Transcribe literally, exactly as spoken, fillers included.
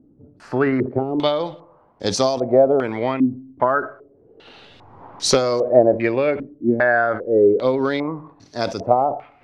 sleeve combo. It's all together in one part. So, and if you look, you have a O-ring at the top.